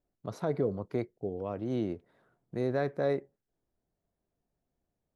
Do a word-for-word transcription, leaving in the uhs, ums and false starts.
まあ、作業も結構あり、で、大体